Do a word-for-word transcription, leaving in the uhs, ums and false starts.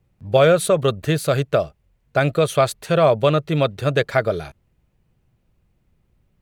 ବୟସ ବୃଦ୍ଧି ସହିତ, ତାଙ୍କ ସ୍ୱାସ୍ଥ୍ୟର ଅବନତି ମଧ୍ୟ ଦେଖାଗଲା ।